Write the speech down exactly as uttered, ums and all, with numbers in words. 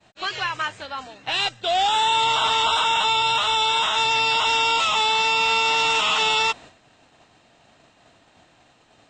Quanto é a maçã do amor? É dois!